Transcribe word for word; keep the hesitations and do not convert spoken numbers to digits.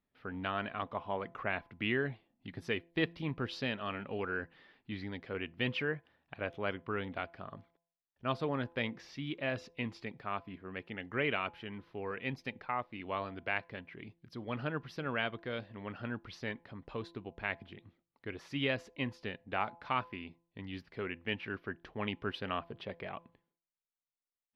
for non-alcoholic craft beer. You can save fifteen percent on an order using the code ADVENTURE at athletic brewing dot com. And also want to thank C S Instant Coffee for making a great option for instant coffee while in the backcountry. It's a one hundred percent Arabica and one hundred percent compostable packaging. Go to c s instant dot coffee and use the code ADVENTURE for twenty percent off at checkout.